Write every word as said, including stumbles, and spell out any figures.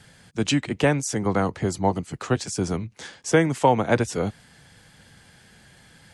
The Duke again singled out Piers Morgan for criticism, saying the former editor